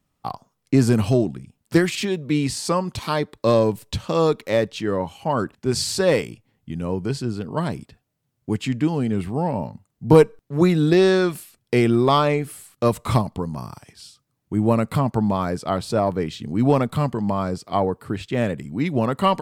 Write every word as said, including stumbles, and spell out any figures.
isn't holy. There should be some type of tug at your heart to say, you know, this isn't right. What you're doing is wrong. But we live a life of compromise. We want to compromise our salvation. We want to compromise our Christianity. We want to compromise.